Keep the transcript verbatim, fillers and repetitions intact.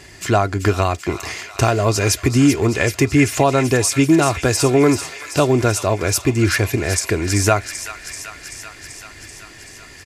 Schieflage geraten. Teile aus S P D und F D P fordern deswegen Nachbesserungen. Darunter ist auch S P D-Chefin Esken. Sie sagt,